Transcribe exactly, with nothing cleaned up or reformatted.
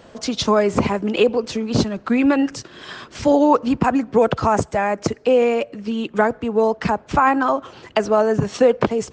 MultiChoice have been able to reach an agreement for the public broadcaster to air the Rugby World Cup final, as well as the third place